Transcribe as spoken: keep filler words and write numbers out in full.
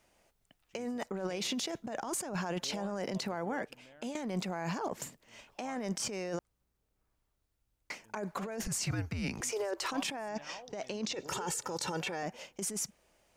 in relationship, but also how to channel it into our work and into our health and into our growth as human beings. You know, Tantra, the ancient classical Tantra, is this